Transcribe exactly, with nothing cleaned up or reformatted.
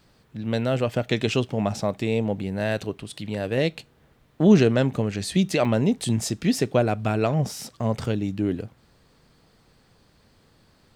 Maintenant, je dois faire quelque chose pour ma santé, mon bien-être, tout ce qui vient avec. Ou je m'aime comme je suis. Tu sais, à un moment donné, tu ne sais plus c'est quoi la balance entre les deux, là.